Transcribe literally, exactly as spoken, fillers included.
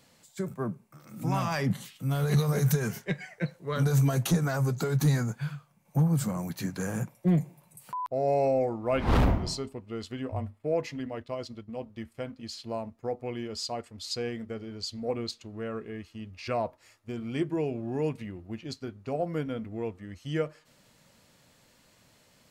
super fly. No, no they go like this. And this is my kid, and I have a thirteen. What was wrong with you, Dad? Mm. Alright, that's it for today's video. Unfortunately, Mike Tyson did not defend Islam properly, aside from saying that it is modest to wear a hijab. The liberal worldview, which is the dominant worldview here,